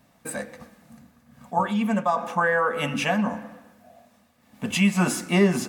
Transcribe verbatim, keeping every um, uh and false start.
or even about prayer in general. But Jesus is